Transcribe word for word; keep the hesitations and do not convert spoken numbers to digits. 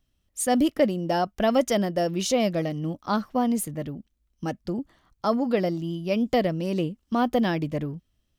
ಸಭಿಕರಿಂದ ಪ್ರವಚನದ ವಿಷಯಗಳನ್ನು ಆಹ್ವಾನಿಸಿದರು ಮತ್ತು ಅವುಗಳಲ್ಲಿ ಎಂಟರ ಮೇಲೆ ಮಾತನಾಡಿದರು.